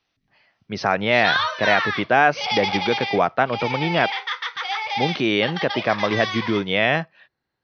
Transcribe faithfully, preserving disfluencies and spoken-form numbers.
Misalnya, kreativitas dan juga kekuatan untuk mengingat. Mungkin ketika melihat judulnya,